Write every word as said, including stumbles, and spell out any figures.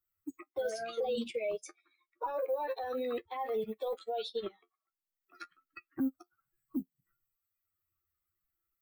Does play trade. Our, um, Evan, the dog's right here.